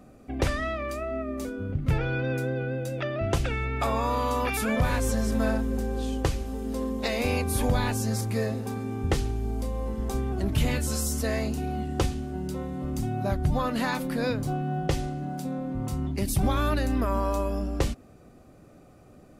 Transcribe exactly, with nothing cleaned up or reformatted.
Oh, twice as much ain't twice as good, and can't sustain like one half could. It's wanting more.